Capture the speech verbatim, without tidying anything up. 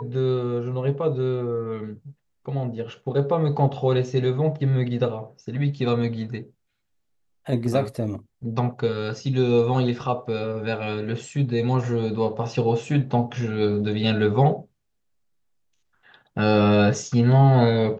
de, je n'aurai pas de, comment dire, je pourrai pas me contrôler, c'est le vent qui me guidera, c'est lui qui va me guider. Euh, Exactement. donc, euh, si le vent il frappe euh, vers euh, le sud et moi je dois partir au sud, donc je deviens le vent. Euh, sinon, euh,